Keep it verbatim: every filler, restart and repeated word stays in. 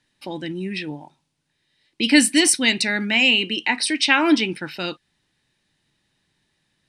than usual. Because this winter may be extra challenging for folks